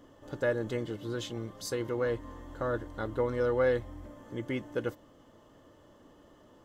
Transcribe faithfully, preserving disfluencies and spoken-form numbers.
Put that in a dangerous position. Saved away. Card. Now going the other way. And he beat the def